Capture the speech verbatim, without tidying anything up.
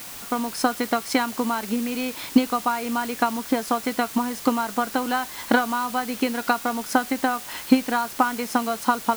प्रमुख सचेतक श्याम कुमार घिमिरे, नेकपा एमालेका मुख्य सचेतक महेश कुमार बर्तौला र माओवादी केन्द्रका प्रमुख सचेतक हितराज पाण्डेसँग छलफल